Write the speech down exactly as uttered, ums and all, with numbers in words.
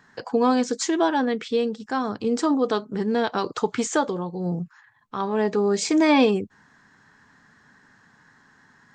공항에서 출발하는 비행기가 인천보다 맨날 아 더 비싸더라고. 아무래도 시내에